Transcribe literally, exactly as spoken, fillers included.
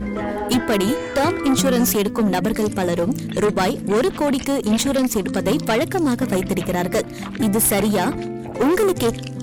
இப்படி term insurance எடுக்கும் நபர்கள் பலரும் ரூபாய் ஒரு கோடிக்கு இன்சூரன்ஸ் எடுப்பதை பழக்கமாக வைத்திருக்கிறார்கள். இது சரியா? உங்களுக்கு